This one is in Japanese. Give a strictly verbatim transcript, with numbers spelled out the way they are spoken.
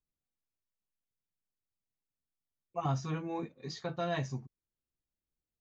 まあ、それも仕方ないです。